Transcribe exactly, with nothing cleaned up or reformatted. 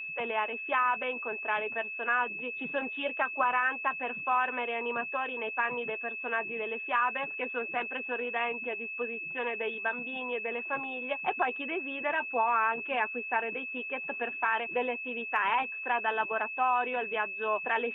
speleare fiabe, incontrare i personaggi. Ci sono circa quaranta performer e animatori nei panni dei personaggi delle fiabe, che sono sempre sorridenti, a disposizione dei bambini e delle famiglie, e poi chi desidera può anche acquistare dei ticket per fare delle attività extra, dal laboratorio al viaggio tra le